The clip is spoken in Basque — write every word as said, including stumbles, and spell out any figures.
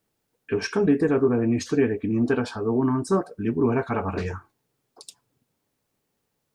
Euskal literaturaren historiarekin interesa dugunontzat liburu erakargarria.